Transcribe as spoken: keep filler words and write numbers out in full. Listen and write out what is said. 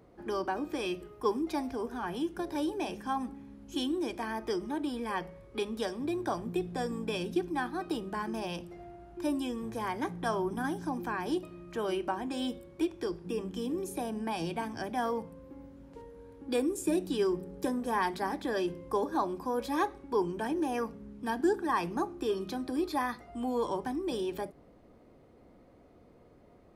Đồ bảo vệ cũng tranh thủ hỏi có thấy mẹ không, khiến người ta tưởng nó đi lạc, định dẫn đến cổng tiếp tân để giúp nó tìm ba mẹ. Thế nhưng gà lắc đầu nói không phải, rồi bỏ đi, tiếp tục tìm kiếm xem mẹ đang ở đâu. Đến xế chiều, chân gà rã rời, cổ họng khô rát, bụng đói meo. Nó bước lại móc tiền trong túi ra, mua ổ bánh mì và